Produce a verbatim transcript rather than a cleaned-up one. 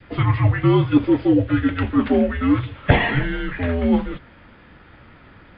C'est le jeu winners, il y a soixante big and your perform winners. Et pour